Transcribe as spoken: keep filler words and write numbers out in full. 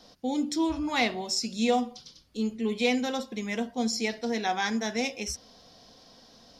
Un tour nuevo siguió, incluyendo los primeros conciertos de la banda de St.